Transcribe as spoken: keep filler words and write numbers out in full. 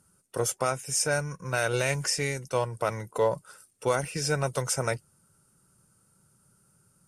Προσπάθησε να ελέγξει τον πανικό που άρχιζε να τον ξανακύλευε.